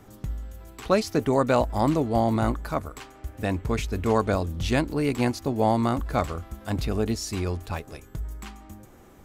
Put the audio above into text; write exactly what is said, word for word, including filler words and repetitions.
Place the doorbell on the wall mount cover, then push the doorbell gently against the wall mount cover until it is sealed tightly.